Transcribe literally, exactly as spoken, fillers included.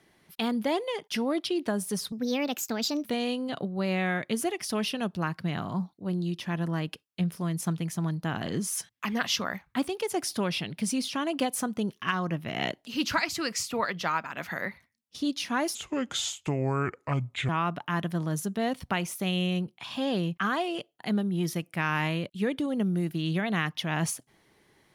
And then Georgie does this weird extortion thing where, is it extortion or blackmail when you try to like influence something someone does? I'm not sure. I think it's extortion because he's trying to get something out of it. He tries to extort a job out of her. He tries to extort a job out of Elizabeth by saying, hey, I am a music guy. You're doing a movie. You're an actress.